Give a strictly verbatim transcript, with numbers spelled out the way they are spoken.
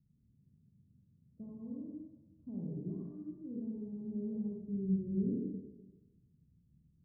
講銅鑼灣附近有無幼稚園